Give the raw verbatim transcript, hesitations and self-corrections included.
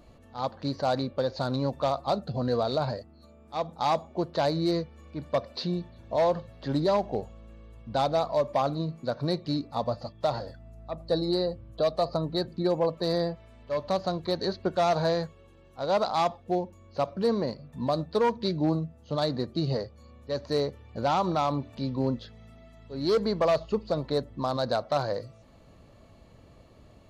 आपकी सारी परेशानियों का अंत होने वाला है। अब आपको चाहिए कि पक्षी और चिड़ियाओं को दाना और पानी रखने की आवश्यकता है। अब चलिए चौथा संकेत की ओर बढ़ते हैं। चौथा संकेत इस प्रकार है, अगर आपको सपने में मंत्रों की गूंज सुनाई देती है, जैसे राम नाम की गूंज, तो ये भी बड़ा शुभ संकेत माना जाता है।